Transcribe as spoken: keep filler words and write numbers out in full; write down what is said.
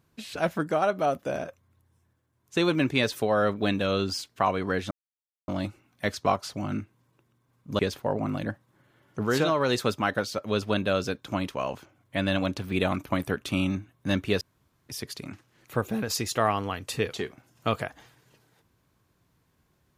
I forgot about that. So it would have been P S four, Windows, probably originally. Xbox One, P S four one later. The original so, release was Microsoft was Windows at twenty twelve, and then it went to Vita in twenty thirteen, and then P S sixteen. For Phantasy Star Online two? two. Okay.